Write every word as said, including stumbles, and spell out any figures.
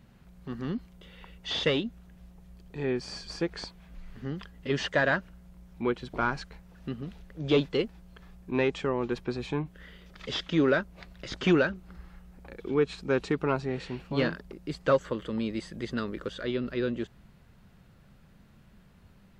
Mm-hmm. Sei is six. Mm-hmm. Euskara, which is Basque. Mm-hmm. Jeite, nature or disposition. Escuela, escuela, which the two pronunciations for. Yeah, it's doubtful to me this this noun because I don't I don't use